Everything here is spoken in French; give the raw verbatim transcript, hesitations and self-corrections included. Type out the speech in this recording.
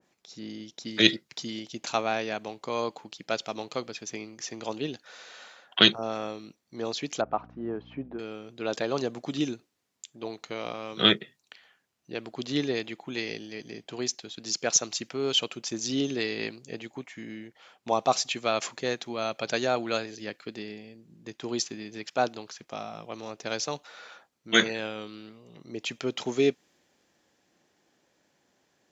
qui, qui, Oui, qui, qui travaillent à Bangkok ou qui passent par Bangkok parce que c'est une, c'est une grande ville. oui, Euh, mais ensuite, la partie euh, sud de, de la Thaïlande, il y a beaucoup d'îles. Donc, euh, oui, il y a beaucoup d'îles et du coup, les, les- les touristes se dispersent un petit peu sur toutes ces îles. Et, et du coup, tu. Bon, à part si tu vas à Phuket ou à Pattaya, où là, il n'y a que des, des touristes et des expats, donc c'est pas vraiment intéressant. oui. Mais, euh, mais tu peux trouver